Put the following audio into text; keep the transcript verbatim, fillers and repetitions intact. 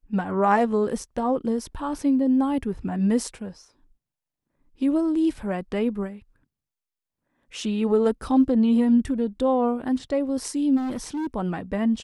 My rival is doubtless passing the night with my mistress. He will leave her at daybreak. She will accompany him to the door, and they will see me asleep on my bench.